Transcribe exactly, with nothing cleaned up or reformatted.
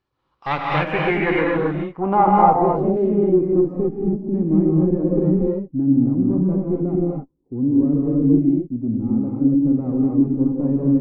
ಆ ಕ್ಯಾಫೆಟೇರಿಯಾದಲ್ಲಿ ಪುನಃ ಸೂಚನೆ ಮಾಡಿದ್ದಾರೆ ಅಂದ್ರೆ ನಂಗೆ ನಂಬಕ್ಕಾಗ್ತಿಲ್ಲ. ಒಂದು ವಾರದಲ್ಲಿ ಇದು ನಾಲ್ಕನೇ ಸಲ ಅವರಿಗೆ ಕೊಡ್ತಾ ಇರೋದು.